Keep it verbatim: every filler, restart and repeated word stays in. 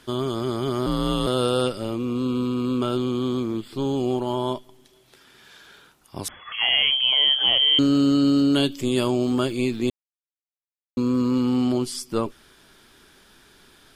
منثورا الجنة يومئذ مستقر